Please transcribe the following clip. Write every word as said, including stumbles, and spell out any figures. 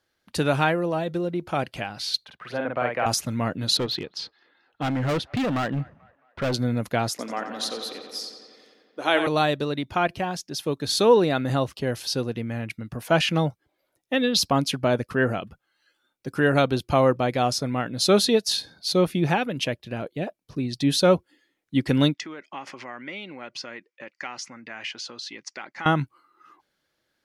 to the High Reliability Podcast, presented by Gosselin Martin Associates. I'm your host, Peter Martin, president of Gosselin Martin Associates. The High Reliability Podcast is focused solely on the healthcare facility management professional, and it is sponsored by the Career Hub. The Career Hub is powered by Gosselin Martin Associates, so if you haven't checked it out yet, please do so. You can link to it off of our main website at gosselin dash associates dot com,